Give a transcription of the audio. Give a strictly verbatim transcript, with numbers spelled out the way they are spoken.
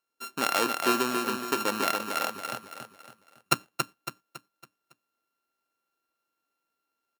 eine Ausbildung zum Sonderarbeiter.